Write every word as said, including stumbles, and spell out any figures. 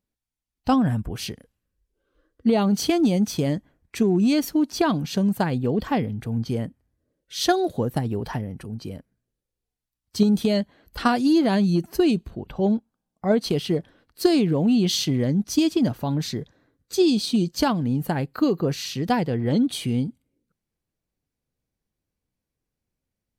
当然不是。两千年前，主耶稣降生在犹太人中间，生活在犹太人中间。今天他依然以最普通而且是最容易使人接近的方式继续降临在各个时代的人群